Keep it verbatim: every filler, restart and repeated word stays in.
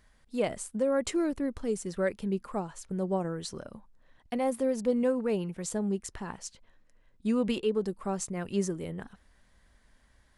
Yes, there are two or three places where it can be crossed when the water is low, and as there has been no rain for some weeks past, you will be able to cross now easily enough.